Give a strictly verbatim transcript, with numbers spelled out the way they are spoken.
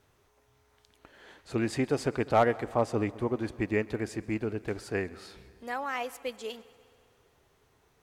Solicita a secretária que faça a leitura do expediente recebido de terceiros. Não há expediente.